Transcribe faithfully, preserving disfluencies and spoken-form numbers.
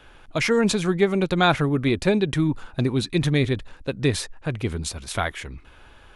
Assurances were given that the matter would be attended to, and it was intimated that this had given satisfaction.